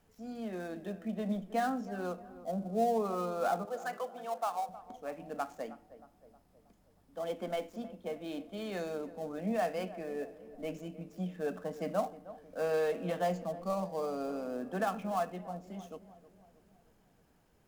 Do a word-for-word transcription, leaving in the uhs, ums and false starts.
Si euh, depuis deux mille quinze, euh, en gros, euh, à peu près cinquante millions par an sur la ville de Marseille, dans les thématiques qui avaient été euh, convenues avec euh, l'exécutif précédent. Euh, il reste encore euh, de l'argent à dépenser sur